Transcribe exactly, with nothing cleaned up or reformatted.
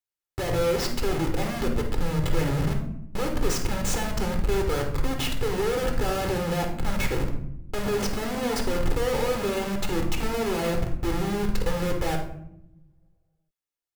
that is, till the end of the king's reign, with his consent and favor, preached the word of God in that country, and as many as were foreordained to eternal life believed and were baptized.